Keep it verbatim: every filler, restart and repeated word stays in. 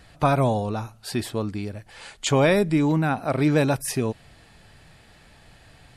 parola, si suol dire, cioè di una rivelazione.